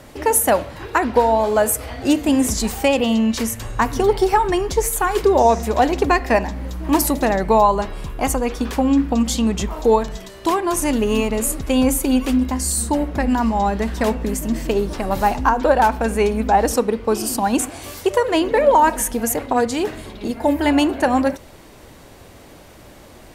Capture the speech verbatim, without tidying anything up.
São argolas, itens diferentes, aquilo que realmente sai do óbvio. Olha que bacana, uma super argola, essa daqui com um pontinho de cor, tornozeleiras, tem esse item que tá super na moda, que é o piercing fake, ela vai adorar fazer várias sobreposições, e também berlocks, que você pode ir complementando aqui.